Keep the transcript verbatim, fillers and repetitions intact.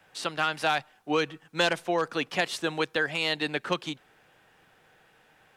Sometimes I would metaphorically catch them with their hand in the cookie